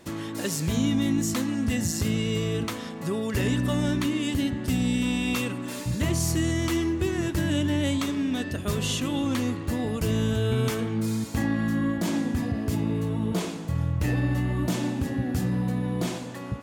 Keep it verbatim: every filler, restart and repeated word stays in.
أزمي من سند الزير ذولي قامي للدير لسن ببلا يما تحشون القران